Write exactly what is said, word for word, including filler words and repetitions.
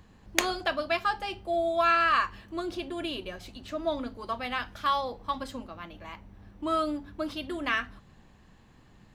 มึงแต่มึงไปเข้าใจกูอ่ะมึงคิดดูดิเดี๋ยวอีกชั่วโมงหนึ่งกูต้องไปนั่งเข้าห้องประชุมกับมันอีกแล้วมึงมึงคิดดูนะ